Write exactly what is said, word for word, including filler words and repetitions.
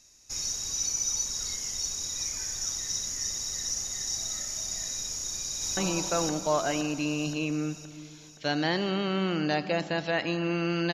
فوق أيديهم فمن نكث فإن